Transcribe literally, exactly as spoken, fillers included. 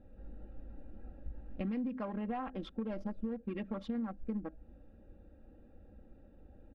Hemendik aurrera eskura ezazue Firefoxen azken berri.